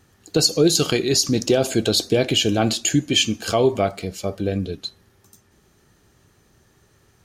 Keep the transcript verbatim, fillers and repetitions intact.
Das Äußere ist mit der für das Bergische Land typischen Grauwacke verblendet.